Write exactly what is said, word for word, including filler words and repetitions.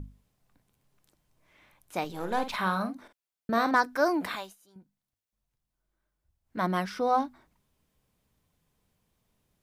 在游乐场，妈妈更开心。妈妈说：“